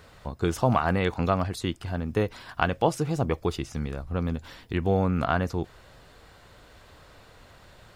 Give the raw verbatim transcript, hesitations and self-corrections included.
어, 그 섬 안에 관광을 할 수 있게 하는데 안에 버스 회사 몇 곳이 있습니다. 그러면 일본 안에서